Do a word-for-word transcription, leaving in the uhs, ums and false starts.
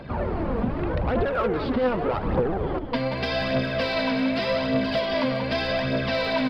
I don't understand black folk.